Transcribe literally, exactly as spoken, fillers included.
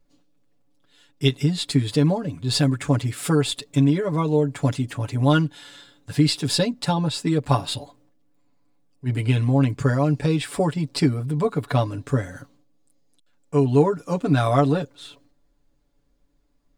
It is Tuesday morning, December twenty-first, in the year of our Lord twenty twenty-one, the feast of Saint Thomas the Apostle. We begin morning prayer on page forty-two of the Book of Common Prayer. O Lord, open thou our lips.